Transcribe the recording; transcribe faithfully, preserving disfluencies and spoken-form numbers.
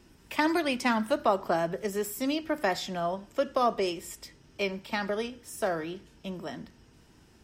Camberley Town Football Club is a semi-professional football based in Camberley, Surrey, England.